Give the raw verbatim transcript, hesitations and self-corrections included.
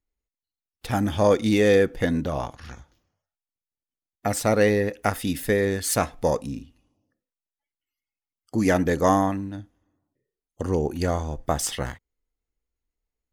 تنهایی پندار، اثر عفیف صهبایی. گویندگان: رویا بصره.